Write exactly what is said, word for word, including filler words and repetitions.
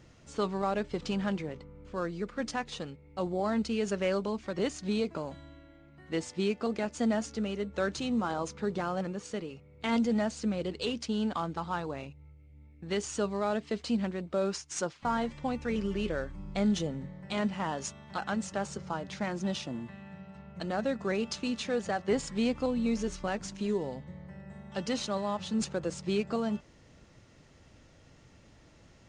Silverado fifteen hundred, for your protection, a warranty is available for this vehicle. This vehicle gets an estimated thirteen miles per gallon in the city, and an estimated eighteen on the highway. This Silverado fifteen hundred boasts a five point three liter engine, and has an unspecified transmission. Another great feature is that this vehicle uses flex fuel. Additional options for this vehicle include